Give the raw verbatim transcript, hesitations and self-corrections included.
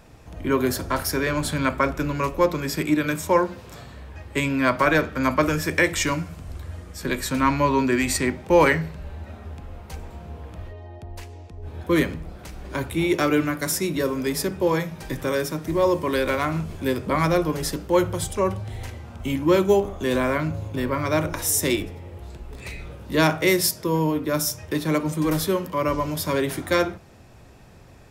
Y lo que accedemos en la parte número cuatro, donde dice Ethernet four, en la parte, en la parte donde dice Action, seleccionamos donde dice P O E. Muy bien, aquí abre una casilla donde dice P O E, estará desactivado, pero le, darán, le van a dar donde dice P O E Pastor y luego le, darán, le van a dar a Save. Ya esto, ya hecha la configuración, ahora vamos a verificar.